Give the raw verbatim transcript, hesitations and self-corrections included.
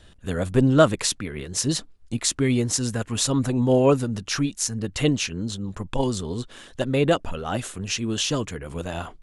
There have been love experiences, experiences that were something more than the treats and attentions and proposals that made up her life when she was sheltered over there.